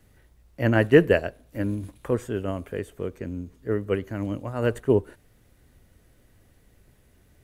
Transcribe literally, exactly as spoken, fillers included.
And I did that and posted it on Facebook, and everybody kind of went, wow, that's cool.